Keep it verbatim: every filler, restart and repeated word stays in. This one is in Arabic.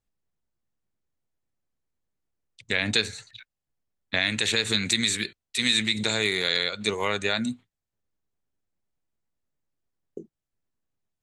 يعني انت يعني انت شايف ان تيم سبيك تيم سبيك ده هي- هيأدي الغرض يعني؟